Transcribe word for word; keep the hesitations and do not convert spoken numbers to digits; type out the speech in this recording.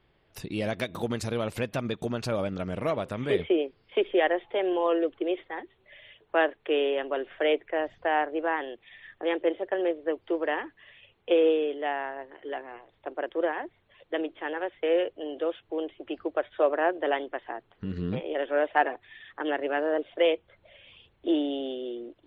I ara que comença a arribar el fred també comenceu a vendre més roba, també. Sí, sí, sí, sí, ara estem molt optimistes perquè amb el fred que està arribant, aviam, pensa que el mes d'octubre eh, la, les temperatures de mitjana va ser dos punts i pico per sobre de l'any passat. Uh-huh. eh, I aleshores ara, amb l'arribada del fred i,